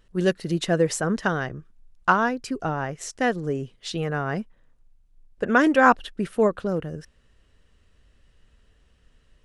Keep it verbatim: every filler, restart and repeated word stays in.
We looked at each other some time, eye to eye, steadily, she and I, but mine dropped before Clodagh's.